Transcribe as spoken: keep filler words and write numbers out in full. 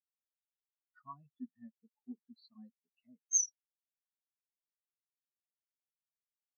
Try to have the court decide the case.